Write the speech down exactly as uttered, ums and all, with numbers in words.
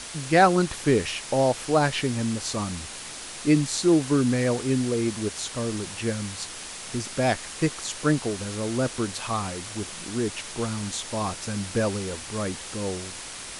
Gallant fish, all flashing in the sun, in silver mail inlaid with scarlet gems, his back thick sprinkled as a leopard's hide with rich brown spots and belly of bright gold.